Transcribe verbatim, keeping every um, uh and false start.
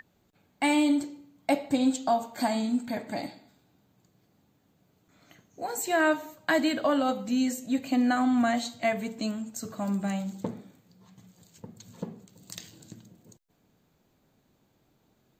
and a pinch of cayenne pepper. Once you have added all of these, you can now mash everything to combine.